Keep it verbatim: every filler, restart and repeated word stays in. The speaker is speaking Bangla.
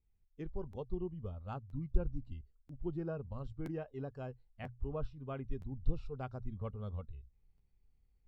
এরপর গত রবিবার রাত দুইটার দিকে উপজেলার বাঁশবেড়িয়া এলাকায় এক প্রবাসীর বাড়িতে দুর্ধর্ষ ডাকাতির ঘটনা ঘটে।